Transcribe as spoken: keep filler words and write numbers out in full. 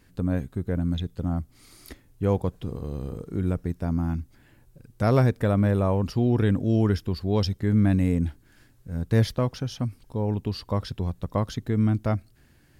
että me kykenemme sitten nämä joukot ylläpitämään. Tällä hetkellä meillä on suurin uudistus vuosikymmeniin testauksessa, koulutus kaksituhattakaksikymmentä.